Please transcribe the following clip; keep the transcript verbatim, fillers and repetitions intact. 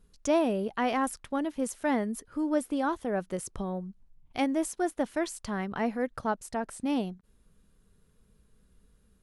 day, I asked one of his friends who was the author of this poem, and this was the first time I heard Klopstock's name.